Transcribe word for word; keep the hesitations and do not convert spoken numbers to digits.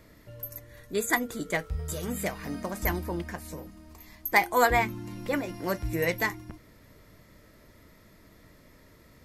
你身體就減少很多傷風咳嗽。第二咧，因為我覺得